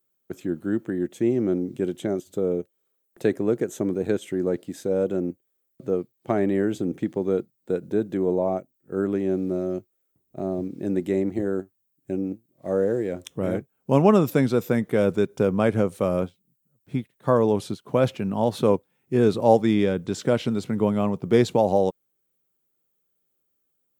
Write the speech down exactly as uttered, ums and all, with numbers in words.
with your group or your team and get a chance to take a look at some of the history, like you said, and the pioneers and people that, that did do a lot early in the um, in the game here in our area. Right. Right? Well, and one of the things I think uh, that uh, might have uh, piqued Carlos's question also is all the uh, discussion that's been going on with the Baseball Hall.